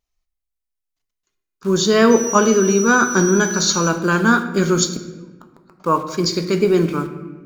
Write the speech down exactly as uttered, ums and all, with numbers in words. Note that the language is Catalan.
Poseu oli d'oliva en una cassola plana i rosteu-lo a poc a poc fins que quedi ben ros.